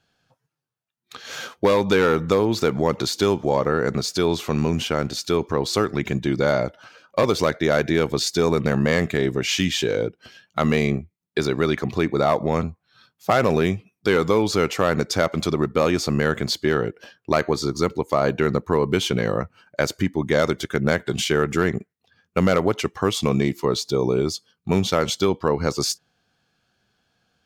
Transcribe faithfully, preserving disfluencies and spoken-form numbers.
Well, there are those that want distilled water, and the stills from Moonshine Distill Pro certainly can do that. Others like the idea of a still in their man cave or she shed. I mean, is it really complete without one? Finally, there are those that are trying to tap into the rebellious American spirit, like was exemplified during the Prohibition era, as people gathered to connect and share a drink. No matter what your personal need for a still is, Moonshine Distill Pro has a